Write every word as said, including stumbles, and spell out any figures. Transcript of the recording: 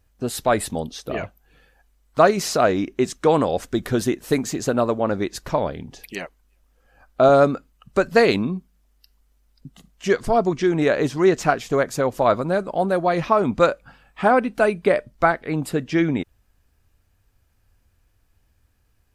the space monster. Yeah. They say it's gone off because it thinks it's another one of its kind. Yeah. Um, but then Fireball Junior is reattached to X L five and they're on their way home. But how did they get back into Junior?